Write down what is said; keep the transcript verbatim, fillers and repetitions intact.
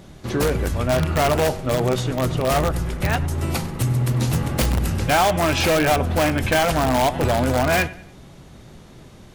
Terrific. Wasn't that incredible? No listening whatsoever? Yep. Now I'm going to show you how to plane the catamaran off with only one engine.